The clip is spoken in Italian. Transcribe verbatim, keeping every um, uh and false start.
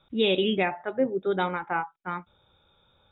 Ieri il gatto ha bevuto da una tazza.